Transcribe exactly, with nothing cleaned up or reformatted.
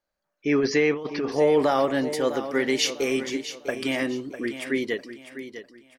He was able to hold out until the British again retreated.